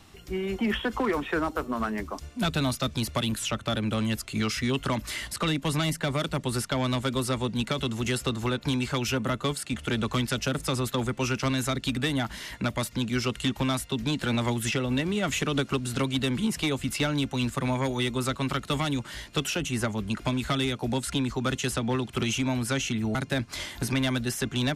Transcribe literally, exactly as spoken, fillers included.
I, i szykują się na pewno na niego. Na ten ostatni sparing z Szachtarem Donieck już jutro. Z kolei poznańska Warta pozyskała nowego zawodnika. To dwudziestodwuletni Michał Żebrakowski, który do końca czerwca został wypożyczony z Arki Gdynia. Napastnik już od kilkunastu dni trenował z Zielonymi, a w środę klub z Drogi Dębińskiej oficjalnie poinformował o jego zakontraktowaniu. To trzeci zawodnik po Michale Jakubowskim i Hubercie Sabolu, który zimą zasilił Wartę. Zmieniamy dyscyplinę.